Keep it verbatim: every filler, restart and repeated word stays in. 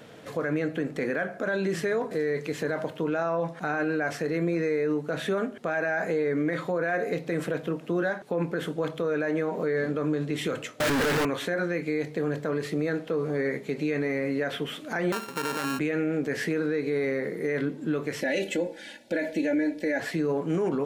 Mejoramiento integral para el liceo, eh, que será postulado a la Seremi de Educación para eh, mejorar esta infraestructura con presupuesto del año eh, dos mil dieciocho. Reconocer de que este es un establecimiento eh, que tiene ya sus años, pero también decir de que el, lo que se ha hecho prácticamente ha sido nulo.